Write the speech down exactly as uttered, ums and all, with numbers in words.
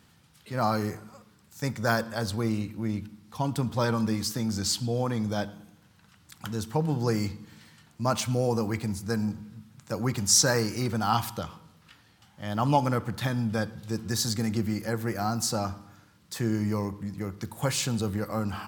You know, I think that as we, we contemplate on these things this morning, that there's probably much more that we can than that we can say even after. And I'm not going to pretend that, that this is going to give you every answer to your, your the questions of your own